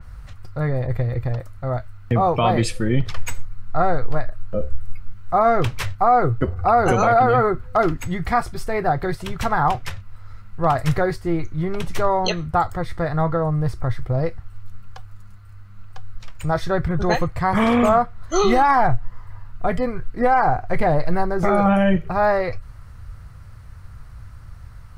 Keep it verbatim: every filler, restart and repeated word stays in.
Okay, okay, okay. Alright. Oh, Barbie's wait. free. Oh, wait. Oh. Oh, oh, oh, oh, oh, oh, oh, you Casper stay there. Ghosty, you come out. Right, and Ghosty, you need to go on yep. that pressure plate and I'll go on this pressure plate. And that should open a door okay. for Casper. Yeah! I didn't, yeah, okay, and then there's a, Hi. Hey.